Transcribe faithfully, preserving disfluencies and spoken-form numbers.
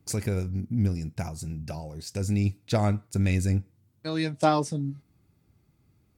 It's like a million thousand dollars, doesn't he, John? It's amazing. Million thousand.